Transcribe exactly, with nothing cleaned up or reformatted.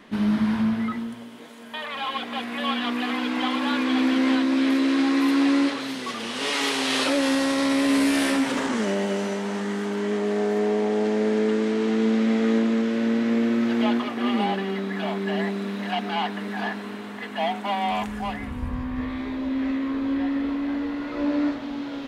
Che sta un po' fuori.